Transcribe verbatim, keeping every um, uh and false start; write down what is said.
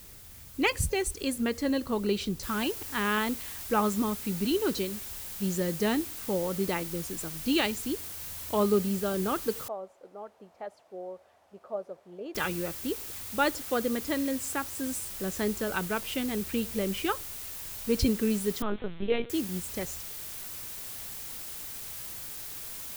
Next test is maternal coagulation time and plasma fibrinogen. These are done for the diagnosis of D I C. Although these are not the cause, not the test for the cause of late I U F T, but for the maternal sepsis, placental abruption and preeclampsia, which increase the chance of D I C, these tests